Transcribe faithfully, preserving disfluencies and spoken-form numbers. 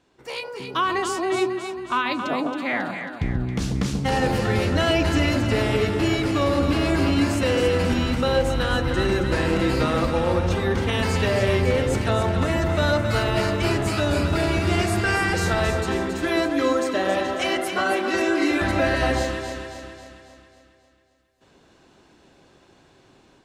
Honestly, I don't care. Every night and day, people hear me say we must not delay. The orchard can't stay. It's come with a flag. It's the greatest smash. Time to trim your stash. It's my New Year's bash.